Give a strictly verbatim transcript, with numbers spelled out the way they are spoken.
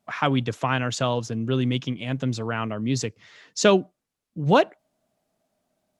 how we define ourselves and really making anthems around our music. So what,